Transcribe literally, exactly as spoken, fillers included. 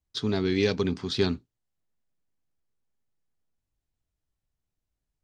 Es una bebida por infusión.